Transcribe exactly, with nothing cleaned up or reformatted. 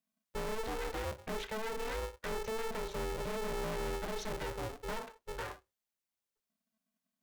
Euskal Herria antzematasun eragile enpresetako bat da.